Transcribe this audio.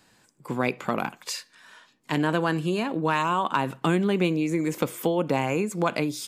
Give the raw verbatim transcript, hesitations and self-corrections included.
Great product. Another one here. Wow, I've only been using this for four days. What a